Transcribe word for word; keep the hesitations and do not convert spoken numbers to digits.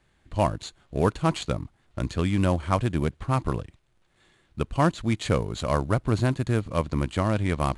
parts or touch them until you know how to do it properly. The parts we chose are representative of the majority of options.